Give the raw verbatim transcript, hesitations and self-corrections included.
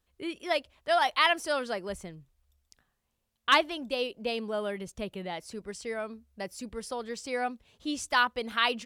Like, they're like, Adam Silver's like, listen, I think Dame Lillard is taking that super serum, that super soldier serum. He's stopping hydra-